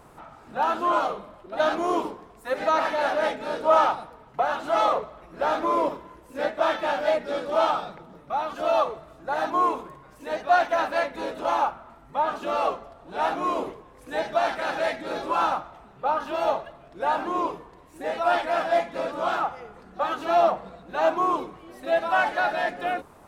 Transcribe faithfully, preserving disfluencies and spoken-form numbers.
L'amour, l'amour, c'est pas qu'avec deux doigts. Barjo, l'amour, c'est pas qu'avec deux doigts. Barjo, l'amour, ce n'est pas qu'avec deux doigts. Barjo, l'amour, ce n'est pas qu'avec deux doigts. Barjo, l'amour, ce n'est pas qu'avec deux doigts. Barjo, l'amour, ce n'est pas qu'avec deux doigts.